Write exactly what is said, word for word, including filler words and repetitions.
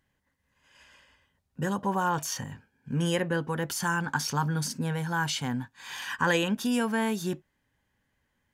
Bylo po válce. Mír byl podepsán a slavnostně vyhlášen, ale Yankeejové ji